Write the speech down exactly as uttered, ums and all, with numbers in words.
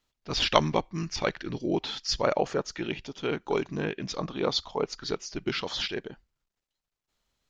Das Stammwappen zeigt in Rot zwei aufwärts gerichtete, goldene, ins Andreaskreuz gesetzte Bischofsstäbe.